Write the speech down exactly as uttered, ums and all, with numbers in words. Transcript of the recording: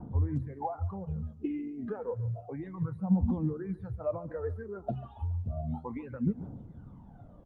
provincia de Huasco. Y claro, hoy día conversamos con Lorencia Salamanca Becerra, porque ella también